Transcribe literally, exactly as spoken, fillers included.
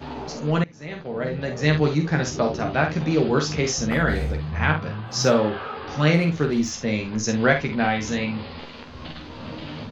Just one example, right? And the example you kind of spelt out, that could be a worst case scenario that can happen. So planning for these things and recognizing